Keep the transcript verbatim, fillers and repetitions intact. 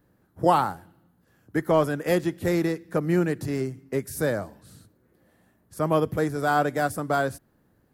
Why? Because an educated community excels. Some other places I would have got somebody